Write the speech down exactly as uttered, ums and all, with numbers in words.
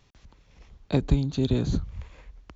это интерес